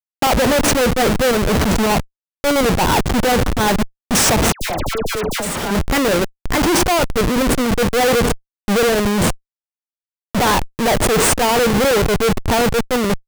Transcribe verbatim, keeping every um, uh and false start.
But what makes me a great villain is he's not only bad, he does have soft spots, which is just kind of Henry. And historically, even some of the greatest villains that, let's say, started wars or did terrible things